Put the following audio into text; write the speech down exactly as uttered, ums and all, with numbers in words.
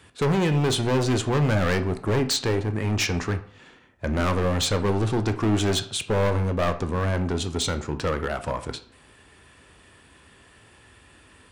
So he and Miss Veses were married with great state and ancientry, and now there are several little De Cruzes sprawling about the verandas of the Central Telegraph Office.